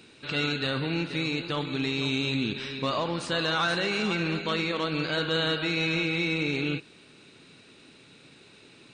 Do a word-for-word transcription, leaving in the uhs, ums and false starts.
كيدهم في تضليل وأرسل عليهم طيرا أبابيل